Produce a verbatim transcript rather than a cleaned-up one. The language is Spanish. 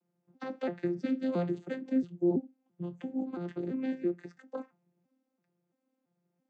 Ataques desde varios frentes, Wu no tuvo más remedio que escapar.